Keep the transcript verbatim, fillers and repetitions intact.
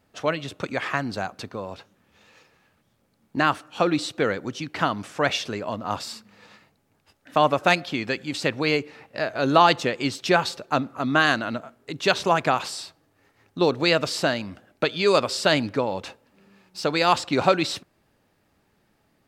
So why don't you just put your hands out to God? Now, Holy Spirit, would you come freshly on us? Father, thank you that you've said we, uh, Elijah is just a, a man, and a, just like us. Lord, we are the same, but you are the same God. So we ask you, Holy Spirit,